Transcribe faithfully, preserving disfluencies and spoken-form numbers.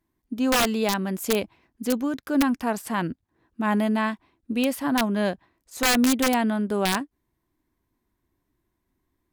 दिवालीया मोनसे जोबोद गोनांथार सान, मानोना बे सानावनो स्वामी दयानन्दआ